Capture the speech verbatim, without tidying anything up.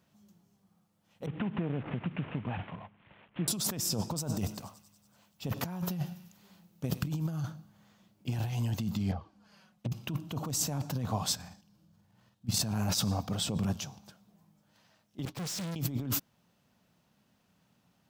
E tutto il resto, tutto superfluo. Gesù stesso cosa ha detto? Cercate per prima il regno di Dio e tutte queste altre cose vi saranno sopravaggiunte. Il che significa il